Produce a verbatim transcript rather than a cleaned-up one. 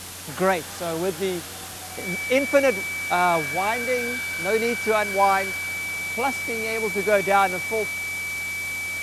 Great. So with the infinite uh, winding, no need to unwind, plus being able to go down a full